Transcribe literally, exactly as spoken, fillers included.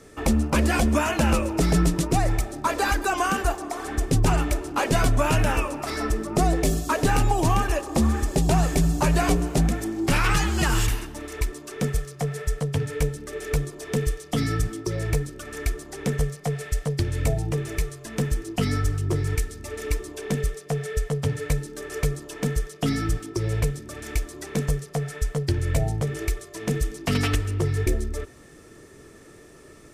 Adapana, Adagamanga, Adapana, Adamuhone, Adapana.